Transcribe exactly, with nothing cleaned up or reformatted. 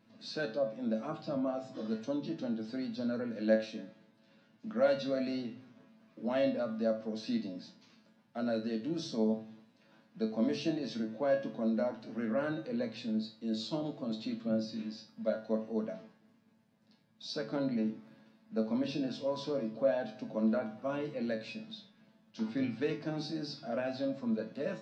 set up in the aftermath of the twenty twenty-three general election gradually wind up their proceedings. And as they do so, the Commission is required to conduct rerun elections in some constituencies by court order. Secondly, the Commission is also required to conduct by-elections to fill vacancies arising from the death